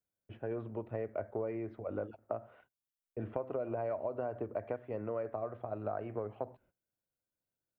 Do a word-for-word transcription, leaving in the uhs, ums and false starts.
مش هيضبط هيبقى كويس والّا لأ، الفترة اللي هيقعدها هتبقى كافية إن هو يتعرّف على اللعيبة ويحط